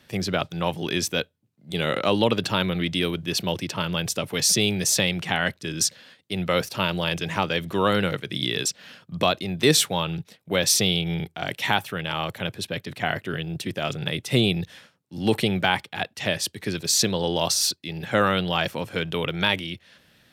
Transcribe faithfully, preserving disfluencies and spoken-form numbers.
things about the novel is that, you know, a lot of the time when we deal with this multi-timeline stuff, we're seeing the same characters in both timelines and how they've grown over the years. But in this one, we're seeing uh, Catherine, our kind of perspective character in two thousand eighteen, looking back at Tess because of a similar loss in her own life of her daughter Maggie.